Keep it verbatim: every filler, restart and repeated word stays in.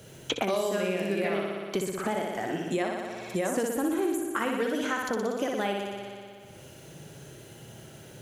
And oh, so you're yeah. going to discredit them. Yep. Yep. So sometimes I really have to look at, like,